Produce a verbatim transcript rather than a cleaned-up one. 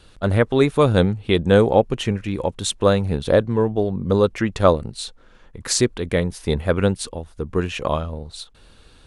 Unhappily for him, he had no opportunity of displaying his admirable military talents, except against the inhabitants of the British Isles.